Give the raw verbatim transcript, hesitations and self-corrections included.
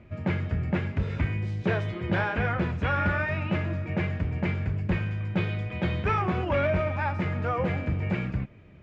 Just a matter of time. The world has to know.